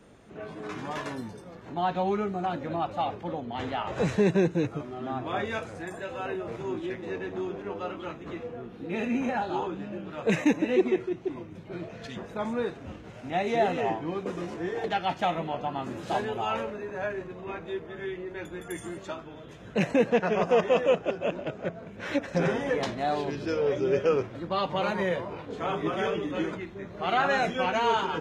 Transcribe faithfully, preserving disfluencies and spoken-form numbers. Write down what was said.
ما دولور منان cuma çarpılır manyak. Manyak sen de karı yoktu. Yemize de doğdun o karı bıraktı gitti. Nereye lan? Doğdu dedi bıraktı. Nereye gitti? İstanbul'a gitti. Neye lan? Doğdu. Bir de kaçarım o zaman İstanbul'a. Senin karı mı dedi her dedi. Buna diye biri yemek vermek için çarpılır. Ne oldu? Bana para ver. Para ver para.